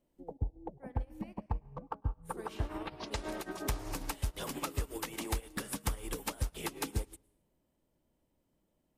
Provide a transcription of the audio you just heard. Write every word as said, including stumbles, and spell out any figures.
Prolific.